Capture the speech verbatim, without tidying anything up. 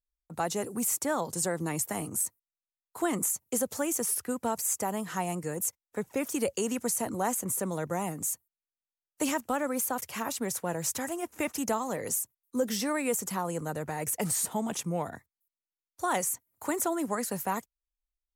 budget, we still deserve nice things. Quince is a place to scoop up stunning high-end goods for fifty to eighty percent less than similar brands. They have buttery soft cashmere sweaters starting at fifty dollars, luxurious Italian leather bags, and so much more. Plus, Quince only works with factories